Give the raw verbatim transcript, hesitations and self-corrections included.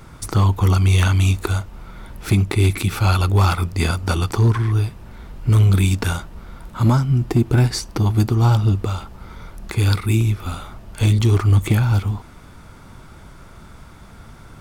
Sto con la mia amica finché chi fa la guardia dalla torre non grida: amanti, presto vedo l'alba che arriva, è il giorno chiaro.